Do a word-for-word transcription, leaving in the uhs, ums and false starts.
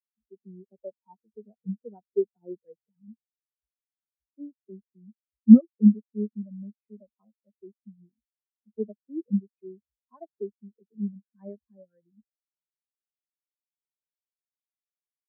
to be that their processes are interrupted by breakdowns. Food safety. Most industries need to make sure their products are safe to use. And for the food industry, product safety is an even higher priority.